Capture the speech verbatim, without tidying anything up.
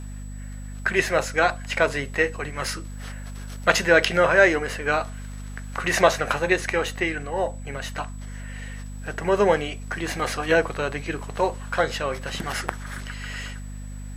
クリスマスが近づいております。街では気の早いお店がクリスマスの飾り付けをしているのを見ました。ともどもにクリスマスを祝うことができることを感謝をいたします。